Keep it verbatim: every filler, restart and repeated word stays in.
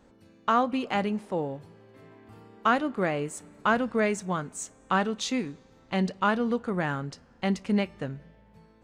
I'll be adding four. Idle graze, idle graze once, idle chew, and idle look around, and connect them.